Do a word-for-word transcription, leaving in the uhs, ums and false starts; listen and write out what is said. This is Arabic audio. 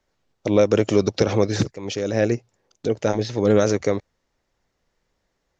الله يبارك له الدكتور احمد يوسف كان مش قالها لي. دكتور احمد يوسف وبني عازب كان